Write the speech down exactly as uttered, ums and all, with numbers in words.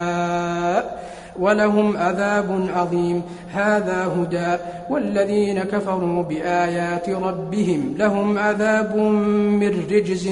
ولهم عذاب عظيم. هذا هدى والذين كفروا بآيات ربهم لهم عذاب من رجز